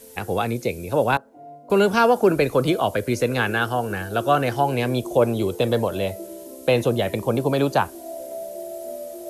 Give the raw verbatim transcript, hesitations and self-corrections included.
นะผมว่าอันนี้เจ๋งดีเขาบอกว่าคุณนึกภาพว่าคุณเป็นคนที่ออกไปพรีเซนต์งานหน้าห้องนะแล้วก็ในห้องนี้มีคนอยู่เต็มไปหมดเลยเป็นส่วนใหญ่เป็นคนที่คุณไม่รู้จัก